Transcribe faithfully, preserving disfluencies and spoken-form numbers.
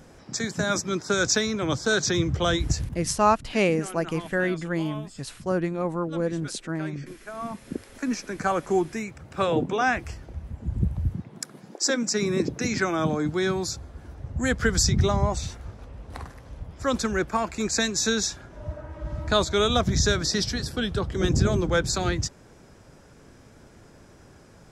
two thousand thirteen on a thirteen plate. A soft haze like a fairy dream is floating over wood and stream. Finished in a colour called Deep Pearl Black. seventeen inch Dijon alloy wheels. Rear privacy glass. Front and rear parking sensors. Car's got a lovely service history. It's fully documented on the website.